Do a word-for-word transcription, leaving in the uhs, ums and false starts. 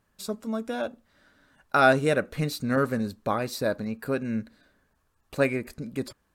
something like that. Uh, he had a pinched nerve in his bicep, and he couldn't play guitar.